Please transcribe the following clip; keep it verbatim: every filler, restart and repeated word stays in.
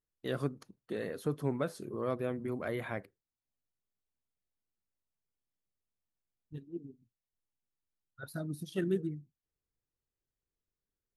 ياخد آه، صوتهم بس ويقعد يعمل بيهم اي حاجه. بسبب السوشيال ميديا.